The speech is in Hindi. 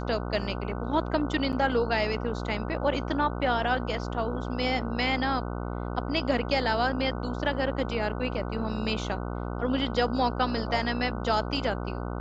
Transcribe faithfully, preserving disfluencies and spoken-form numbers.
डिस्टर्ब करने के लिए। बहुत कम चुनिंदा लोग आए हुए थे उस टाइम पे, और इतना प्यारा गेस्ट हाउस में मैं ना अपने घर के अलावा मैं दूसरा घर खजियार को ही कहती हूँ हमेशा, और मुझे जब मौका मिलता है ना मैं जाती जाती हूँ।